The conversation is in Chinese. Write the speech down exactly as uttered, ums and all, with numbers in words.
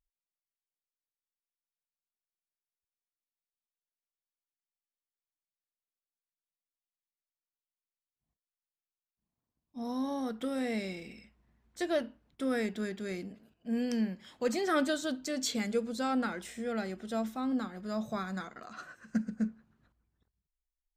哦，对，这个对对对，嗯，我经常就是就钱就不知道哪儿去了，也不知道放哪儿，也不知道花哪儿了。